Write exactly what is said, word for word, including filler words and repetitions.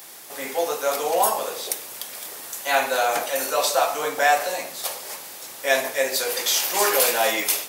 people that they'll go along with us, and uh, and they'll stop doing bad things, and and it's extraordinarily naive.